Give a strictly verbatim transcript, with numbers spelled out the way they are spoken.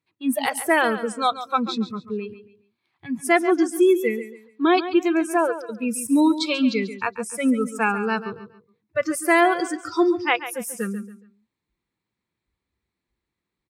means that a cell does not function properly, and several diseases might be the result of these small changes at the single cell level. But a cell is a complex system.